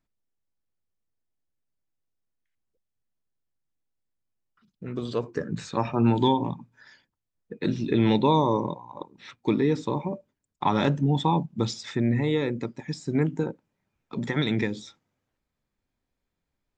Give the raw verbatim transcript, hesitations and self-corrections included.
بالظبط. يعني الصراحة الموضوع الموضوع في الكلية الصراحة، على قد ما هو صعب، بس في النهاية انت بتحس ان انت بتعمل انجاز.